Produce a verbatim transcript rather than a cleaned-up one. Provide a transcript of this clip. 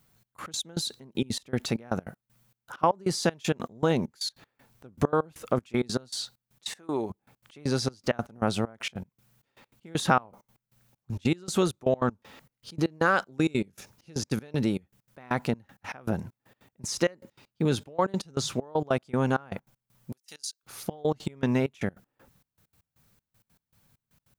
Christmas and Easter together. How the Ascension links the birth of Jesus to Jesus' death and resurrection. Here's how. When Jesus was born, he did not leave his divinity back in heaven. Instead, he was born into this world like you and I, with his full human nature.